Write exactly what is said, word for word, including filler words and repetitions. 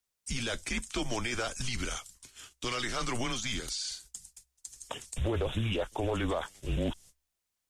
y la criptomoneda Libra. Don Alejandro, buenos días. Buenos días, ¿cómo le va? Un gusto.